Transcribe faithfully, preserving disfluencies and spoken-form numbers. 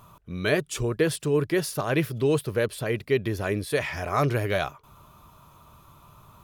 میں چھوٹے اسٹور کے صارف دوست ویب سائٹ کے ڈیزائن سے حیران رہ گیا۔